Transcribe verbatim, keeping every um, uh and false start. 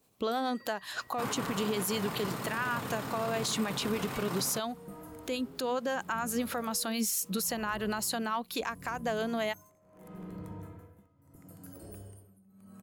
planta, qual o tipo de resíduo que ele trata, qual é a estimativa de produção. Tem todas as informações do cenário nacional que a cada ano é